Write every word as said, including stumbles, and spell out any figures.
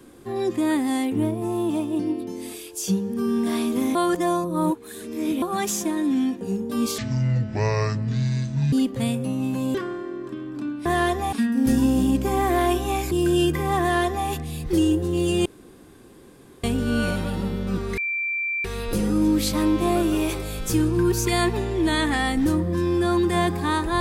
的蕊，亲爱的豆豆，我想一生把你陪。你的眼，你的泪，你忧伤的夜，就像那浓浓的咖。